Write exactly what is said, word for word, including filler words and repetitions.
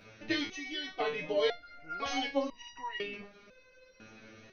do to you, buddy boy, live on screen.